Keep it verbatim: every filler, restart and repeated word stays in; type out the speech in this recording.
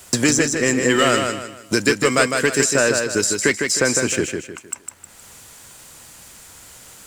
His visit in Iran, the diplomat criticized the strict censorship.